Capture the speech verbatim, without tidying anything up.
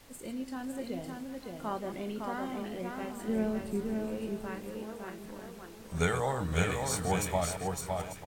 It's any time of the day. Call them anytime at eight five zero, two zero eight, five four one four. There are many sports podcasts.